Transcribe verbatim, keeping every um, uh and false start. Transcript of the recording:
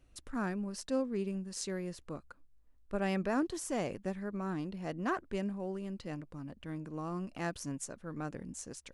Prime was still reading the serious book, but I am bound to say that her mind had not been wholly intent upon it during the long absence of her mother and sister.